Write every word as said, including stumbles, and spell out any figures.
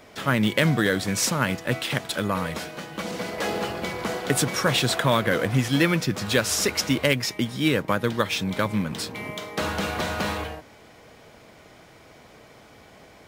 Tiny embryos inside are kept alive. It's a precious cargo, and he's limited to just sixty eggs a year by the Russian government.